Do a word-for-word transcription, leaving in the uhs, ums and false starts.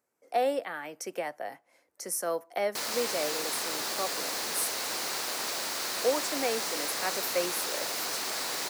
A I together to solve everyday listening problems. Automation has had a facelift.